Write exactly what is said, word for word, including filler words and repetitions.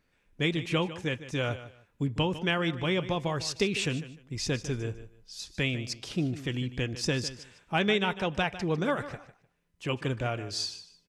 Made a joke that uh, we both married way above our station, he said to the Spain's King Felipe, and says, I may not go back to America, joking about his